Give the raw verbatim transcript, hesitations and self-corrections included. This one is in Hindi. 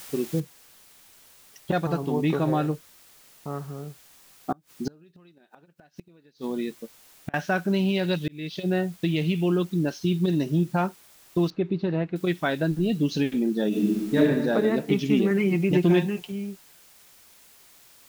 शुरू पे, क्या पता हाँ तुम वो भी तो है। कमा लो। हाँ हाँ। हाँ, जरूरी थोड़ी ना है अगर पैसे की वजह से हो रही है तो। पैसा का नहीं, अगर रिलेशन है तो यही बोलो कि नसीब में नहीं था, तो उसके पीछे रह के कोई फायदा नहीं है, दूसरी मिल जाएगी या मिल पर जाएगा या यार कुछ एक चीज भी है। मैंने ये भी या देखा है तुम्हें, ना कि